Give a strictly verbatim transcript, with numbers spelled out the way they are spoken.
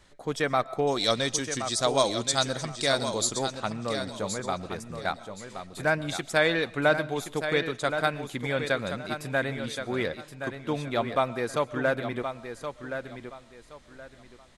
코제마코 연해주 주지사와 오찬을 함께하는 것으로 반러 일정을 마무리했습니다. 지난 이십사일 블라디보스토크에 도착한 김 위원장은 이튿날인 이십오일 극동 연방대에서 블라디미르